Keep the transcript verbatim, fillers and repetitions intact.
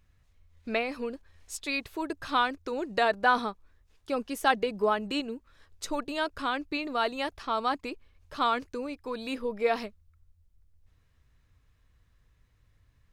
ਮੈਂ ਹੁਣ street food ਖਾਣ ਤੋਂ ਡਰਦਾ ਹਾਂ ਕਿਉਂਕਿ ਸਾਡੇ ਗੁਆਂਢੀ ਨੂੰ ਛੋਟੀਆਂ ਖਾਣ ਪੀਣ ਵਾਲੀਆਂ ਥਾਵਾਂ 'ਤੇ ਖਾਣ ਤੋਂ ਇਕੋਲੀ ਹੋ ਗਿਆ ਹੈ